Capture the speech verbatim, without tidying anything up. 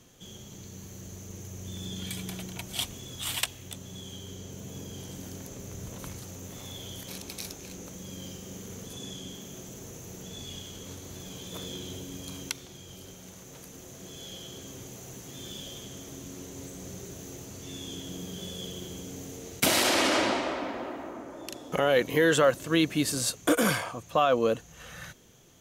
All right, here's our three pieces of plywood.